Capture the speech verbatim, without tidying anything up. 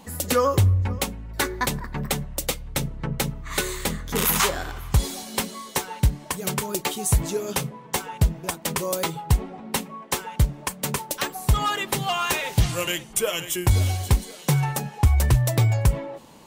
Yo. Kiss ya. Yeah, boy, kiss ya. Black boy. I'm sorry, boy. Rubbing touches.